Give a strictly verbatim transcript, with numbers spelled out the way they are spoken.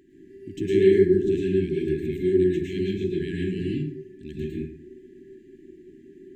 Today we're represented by the Confederate Regiment of the Grand Line and the